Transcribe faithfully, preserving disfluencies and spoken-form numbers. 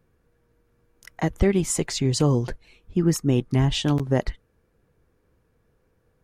At thirty-six years old, he was made National Vet.